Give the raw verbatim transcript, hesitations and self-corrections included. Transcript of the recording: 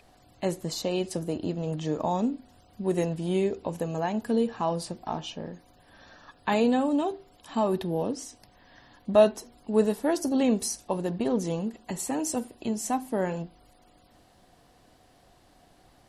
as the shades of the evening drew on, within view of the melancholy house of Usher. I know not how it was, but with the first glimpse of the building, a sense of insufferable